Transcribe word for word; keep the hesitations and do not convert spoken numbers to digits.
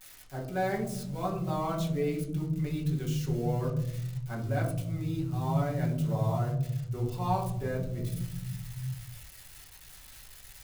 At length, one large wave took me to the shore and left me high and dry, though half dead with